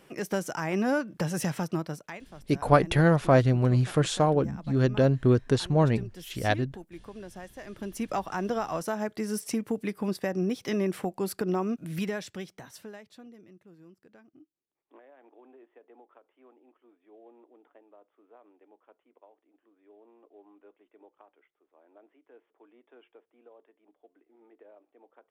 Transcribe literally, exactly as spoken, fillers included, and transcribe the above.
It quite terrified him when he first saw what you had done to it this morning, she added. Demokratie braucht Inklusion, um wirklich demokratisch zu sein. Man sieht es politisch, dass die Leute, die ein Problem mit der Demokratie